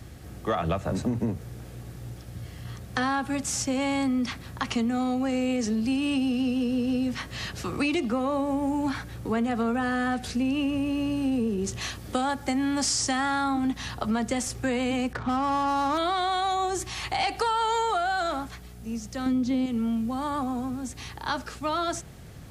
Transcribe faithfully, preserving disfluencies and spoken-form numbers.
Great, I love that song. I pretend I can always leave, free to go whenever I please. But then the sound of my desperate calls echo off these dungeon walls I've crossed.